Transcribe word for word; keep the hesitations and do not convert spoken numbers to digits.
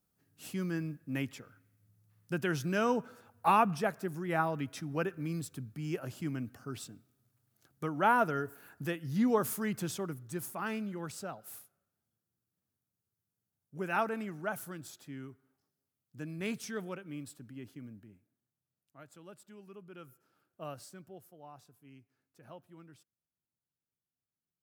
human nature. That there's no objective reality to what it means to be a human person, but rather that you are free to sort of define yourself without any reference to the nature of what it means to be a human being. All right, so let's do a little bit of uh, simple philosophy to help you understand.